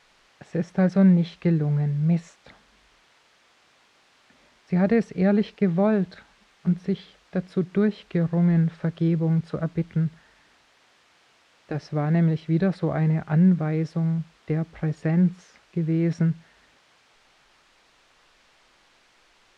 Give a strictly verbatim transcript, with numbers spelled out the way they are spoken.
Es ist also nicht gelungen. Mist. Sie hatte es ehrlich gewollt und sich dazu durchgerungen, Vergebung zu erbitten. Das war nämlich wieder so eine Anweisung der Präsenz gewesen.